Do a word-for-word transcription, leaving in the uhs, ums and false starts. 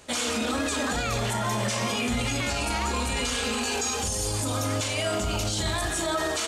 คนเดียวที่ฉันทำ